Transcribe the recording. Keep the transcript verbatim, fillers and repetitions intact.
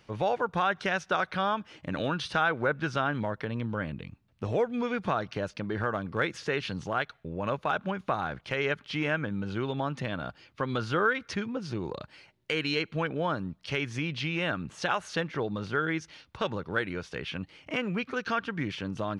revolver podcast dot com, and Orange Tie Web Design, Marketing, and Branding. The Horrible Movie Podcast can be heard on great stations like one oh five point five K F G M in Missoula, Montana, from Missouri to Missoula, eighty-eight point one K Z G M, South Central Missouri's public radio station, and weekly contributions on